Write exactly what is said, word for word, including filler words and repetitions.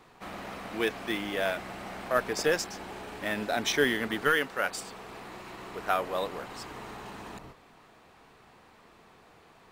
with the uh, Park Assist, and I'm sure you're going to be very impressed with how well it works.